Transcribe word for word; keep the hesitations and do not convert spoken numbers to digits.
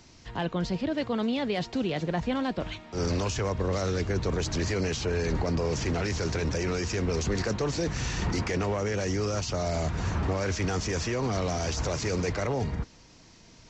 al consejero de Economía de Asturias, Graciano Latorre. No se va a prorrogar el decreto de restricciones eh, cuando finalice el treinta y uno de diciembre de dos mil catorce y que no va a haber ayudas, a, no va a haber financiación a la extracción de carbón.